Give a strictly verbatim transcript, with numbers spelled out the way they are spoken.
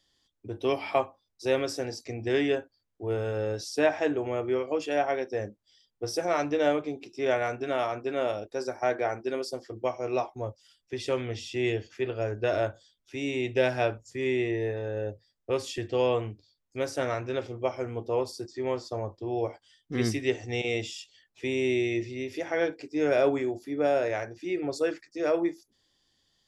بتروحها زي مثلا اسكندرية والساحل، وما بيروحوش أي حاجة تاني. بس احنا عندنا أماكن كتير، يعني عندنا عندنا كذا حاجة. عندنا مثلا في البحر الأحمر، في شرم الشيخ، في الغردقة، في دهب، في آه، راس شيطان. مثلا عندنا في البحر المتوسط في مرسى مطروح، في امم. سيدي حنيش، في في في حاجات كتيرة قوي. وفي بقى يعني في مصايف كتير قوي